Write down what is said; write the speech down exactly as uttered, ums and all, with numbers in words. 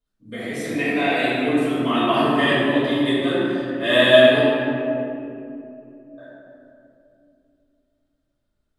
بحيث ان احنا يكون في مع البحر بتاعي يكون لطيف جدا. آه،